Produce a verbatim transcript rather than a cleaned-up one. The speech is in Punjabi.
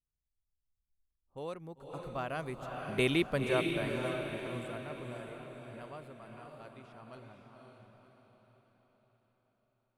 ਹੋਰ ਮੁੱਖ ਅਖ਼ਬਾਰਾਂ ਵਿੱਚ ਡੇਲੀ ਪੰਜਾਬ ਟਾਈਮਜ਼, ਰੋਜ਼ਾਨਾ ਬੁਲਾਰੇ, ਨਵਾਂ ਜ਼ਮਾਨਾ ਆਦਿ ਸ਼ਾਮਲ ਹਨ।